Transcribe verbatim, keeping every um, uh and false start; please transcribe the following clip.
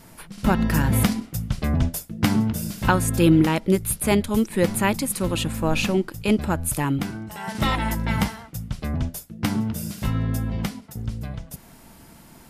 Podcast. Aus dem Leibniz-Zentrum für zeithistorische Forschung in Potsdam.